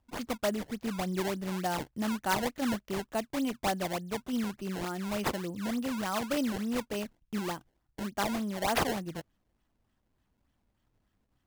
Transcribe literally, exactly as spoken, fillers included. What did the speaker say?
ಪರಿಸ್ಥಿತಿ ಬಂದಿರೋದ್ರಿಂದ ನಮ್ ಕಾರ್ಯಕ್ರಮಕ್ಕೆ ಕಟ್ಟುನಿಟ್ಟಾದ ರದ್ದತಿ ನೀತಿನ ಅನ್ವಯಿಸಲು ನಮ್ಗೆ ಯಾವುದೇ ನಮ್ಯತೆ ಇಲ್ಲ ಅಂತ ನಂಗೆ ನಿರಾಸೆ ಆಗಿದೆ.